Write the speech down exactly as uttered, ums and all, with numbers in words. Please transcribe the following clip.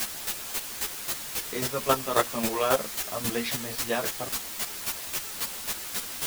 És de planta rectangular amb l'eix més llarg per